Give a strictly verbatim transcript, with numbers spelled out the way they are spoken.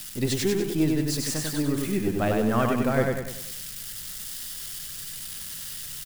It is true that he has been successfully refuted by the Northern Guard.